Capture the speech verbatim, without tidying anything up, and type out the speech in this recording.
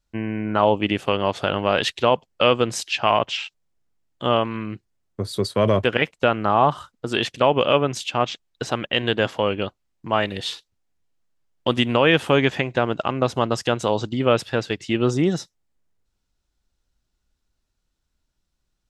genau, wie die Folgenaufteilung war. Ich glaube, Irvin's Charge. Ähm, Was, was war da? direkt danach, also ich glaube, Irvin's Charge ist am Ende der Folge, meine ich. Und die neue Folge fängt damit an, dass man das Ganze aus Levi's Perspektive sieht.